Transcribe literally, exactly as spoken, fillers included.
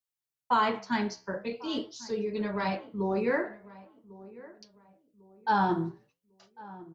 five times perfect each. So you're going to write lawyer, um, um,